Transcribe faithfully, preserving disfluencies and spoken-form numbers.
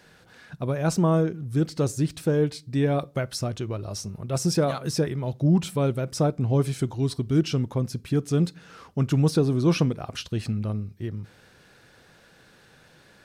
Aber erstmal wird das Sichtfeld der Webseite überlassen. Und das ist ja, ja. ist ja eben auch gut, weil Webseiten häufig für größere Bildschirme konzipiert sind. Und du musst ja sowieso schon mit Abstrichen dann eben